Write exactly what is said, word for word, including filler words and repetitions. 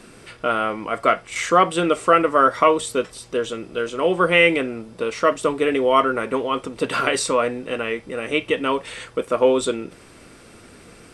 Um, I've got shrubs in the front of our house that's there's an there's an overhang, and the shrubs don't get any water, and I don't want them to die. So I and I and I hate getting out with the hose and